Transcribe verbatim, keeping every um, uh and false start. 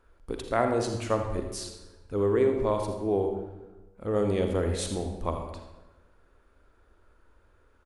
But banners and trumpets, though a real part of war, are only a very small part.